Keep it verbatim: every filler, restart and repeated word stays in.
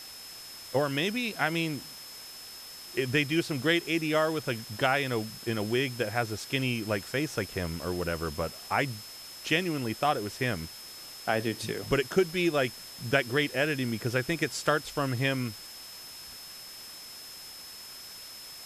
Or maybe, I mean, they do some great A D R with a guy in a in a wig that has a skinny like face like him or whatever, but I genuinely thought it was him. I do too. But it could be like that great editing, because I think it starts from him